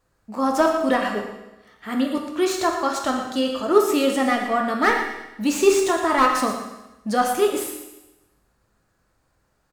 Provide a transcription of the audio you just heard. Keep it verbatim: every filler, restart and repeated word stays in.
गजब कुरा हो! हामी उत्कृष्ट कस्टम केकहरू सिर्जना गर्नमा विशिष्टता राख्छौँ जसले